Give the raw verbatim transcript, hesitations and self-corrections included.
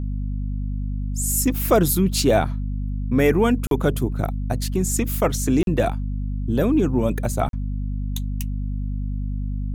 Siffar zuciya mai ruwan toka-toka a cikin siffar silinda launin ruwan ƙasa.